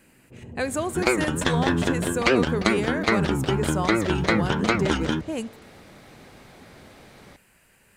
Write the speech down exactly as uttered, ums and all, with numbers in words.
Now, he's also since launched his solo career, one of his biggest songs being the one he did with Pink,